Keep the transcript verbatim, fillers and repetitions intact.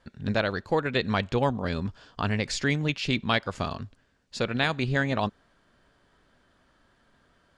and that I recorded it in my dorm room on an extremely cheap microphone. So to now be hearing it on